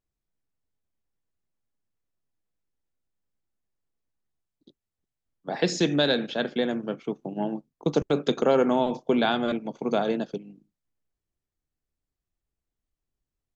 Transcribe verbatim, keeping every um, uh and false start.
بحس بملل، مش عارف ليه لما بشوفهم، هو كتر التكرار ان هو في كل عمل مفروض علينا في